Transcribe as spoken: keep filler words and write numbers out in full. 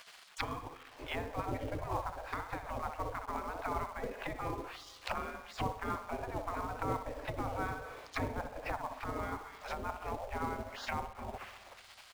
jest dla mnie szczególna. Charakteru dla członka Parlamentu Europejskiego, członka Prezydium Parlamentu Europejskiego, że inwestycja powstała, że naszą udziałem środków